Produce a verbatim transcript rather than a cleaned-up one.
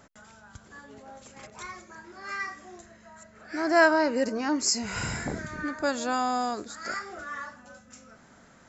ну давай вернемся ну пожалуйста